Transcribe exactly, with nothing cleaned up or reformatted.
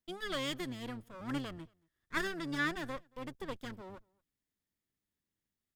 നിങ്ങൾ ഏത് നേരം ഫോണിൽ തന്നെ. അതുകൊണ്ട് ഞാനത് എടുത്തു വെക്കാൻ പോവും.